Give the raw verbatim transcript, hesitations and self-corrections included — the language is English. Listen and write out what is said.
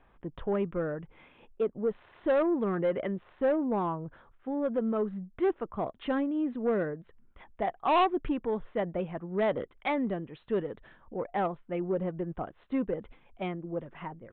the toy bird. It was so learned and so long, full of the most difficult Chinese words, that all the people said they had read it and understood it, or else they would have been thought stupid and would have had their